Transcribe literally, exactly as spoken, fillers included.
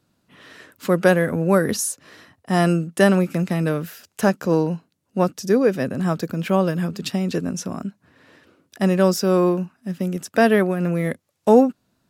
for better or worse. And then we can kind of tackle what to do with it and how to control it, how to change it and so on. And it also, I think it's better when we're open